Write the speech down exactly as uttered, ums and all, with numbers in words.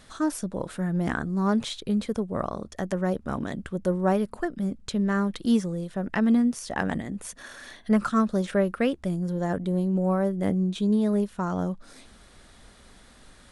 possible for a man launched into the world at the right moment with the right equipment to mount easily from eminence to eminence and accomplish very great things without doing more than genially follow